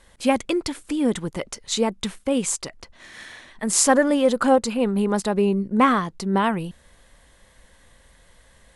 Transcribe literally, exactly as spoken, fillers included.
She had interfered with it, she had defaced it, and suddenly it occurred to him he must have been mad to marry.